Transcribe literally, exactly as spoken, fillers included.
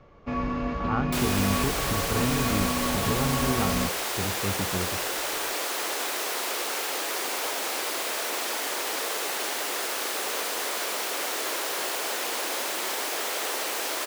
Ha anche vinto il premio di Giovane dell'anno per i suoi tifosi.